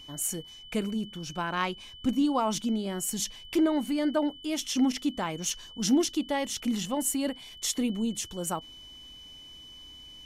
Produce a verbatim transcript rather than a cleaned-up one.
Carlitos Barai pediu aos guineenses que não vendam estes mosquiteiros, os mosquiteiros que lhes vão ser distribuídos pelas autoridades.